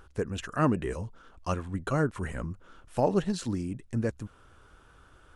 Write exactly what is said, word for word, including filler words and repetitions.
that Mister Armadale, out of regard for him, followed his lead, and that the